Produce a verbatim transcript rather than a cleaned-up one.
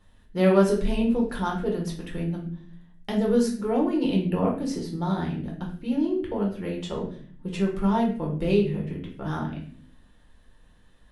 There was a painful confidence between them, and there was growing in Dorcas's mind a feeling towards Rachel which her pride forbade her to define.